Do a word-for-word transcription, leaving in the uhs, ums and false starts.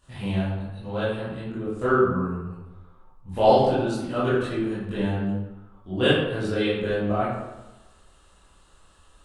hand and led him into a third room, vaulted as the other two had been, lit as they had been by